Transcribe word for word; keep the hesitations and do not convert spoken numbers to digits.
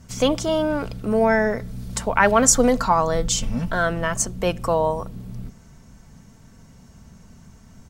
Thinking more, to, I want to swim in college. Mm-hmm. um, that's a big goal.